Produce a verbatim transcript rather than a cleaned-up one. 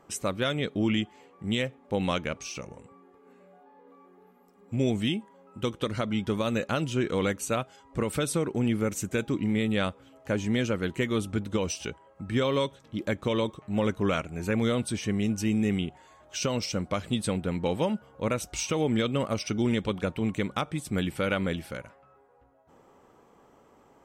Stawianie uli nie pomaga pszczołom. Mówi doktor habilitowany Andrzej Oleksa, profesor Uniwersytetu imienia Kazimierza Wielkiego z Bydgoszczy, biolog i ekolog molekularny, zajmujący się między innymi chrząszczem pachnicą dębową oraz pszczołą miodną, a szczególnie podgatunkiem Apis mellifera mellifera.